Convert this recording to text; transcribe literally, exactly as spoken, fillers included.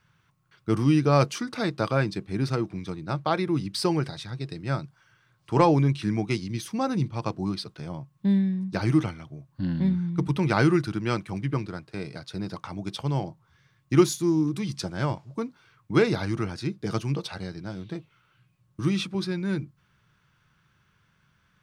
루이가 출타했다가 이제 베르사유 궁전이나 파리로 입성을 다시 하게 되면 돌아오는 길목에 이미 수많은 인파가 모여 있었대요. 음. 야유를 하려고. 음. 그 보통 야유를 들으면 경비병들한테 야 쟤네 다 감옥에 쳐넣어 이럴 수도 있잖아요. 혹은 왜 야유를 하지? 내가 좀 더 잘해야 되나? 근데 루이 십오 세는